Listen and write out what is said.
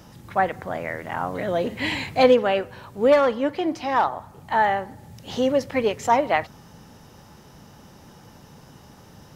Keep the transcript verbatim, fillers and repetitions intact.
quite a player now, really. Anyway, Will, you can tell, uh, he was pretty excited after.